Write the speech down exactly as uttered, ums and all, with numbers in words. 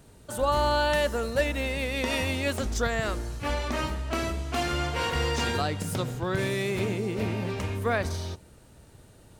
That's why the lady is a tramp. She likes the free, fresh